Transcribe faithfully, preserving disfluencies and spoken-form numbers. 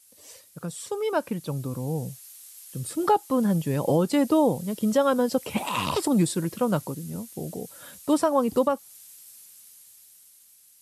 약간 숨이 막힐 정도로 좀 숨가쁜 한 주예요. 어제도 그냥 긴장하면서 계속 뉴스를 틀어놨거든요. 보고 또 상황이 또 바